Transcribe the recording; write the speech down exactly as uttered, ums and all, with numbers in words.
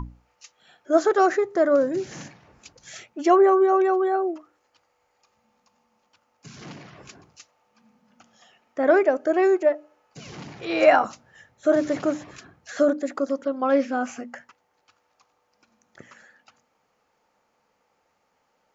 Los dois. Yo, yo, yo, yo, yo. Taroida, taroida. Yeah. Sorry, teďko, sorry, teďko toto je malý zásek.